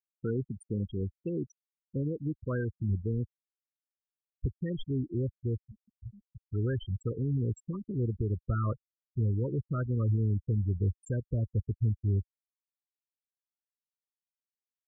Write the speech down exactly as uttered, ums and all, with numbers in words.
very substantial estates, and it requires some advance, potentially, if this fruition. So, Amy, let's talk a little bit about, you know, what we're talking about here in terms of the setback that potentially